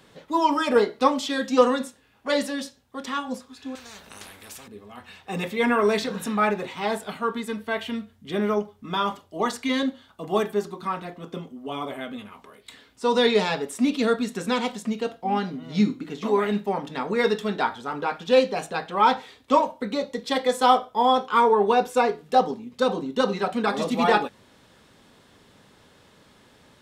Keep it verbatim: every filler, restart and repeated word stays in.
We will reiterate, don't share deodorants, razors, or towels. Who's doing that? I guess some people are. And if you're in a relationship with somebody that has a herpes infection, genital, mouth, or skin, avoid physical contact with them while they're having an outbreak. So there you have it. Sneaky herpes does not have to sneak up on mm-hmm. you because you are informed now. We are the Twin Doctors. I'm Doctor J, that's Doctor I. Don't forget to check us out on our website, w w w dot twin doctors t v dot com.